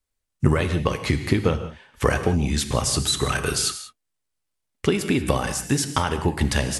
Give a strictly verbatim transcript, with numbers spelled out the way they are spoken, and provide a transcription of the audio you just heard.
Narrated by Coop Cooper for Apple News Plus subscribers. Please be advised this article contains